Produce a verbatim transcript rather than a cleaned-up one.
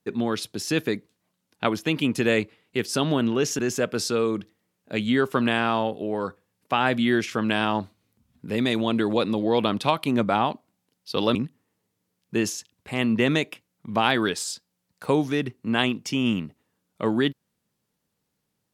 bit more specific, I was thinking today, if someone listened to this episode a year from now or five years from now, they may wonder what in the world I'm talking about. So let me, this pandemic virus, covid nineteen, originated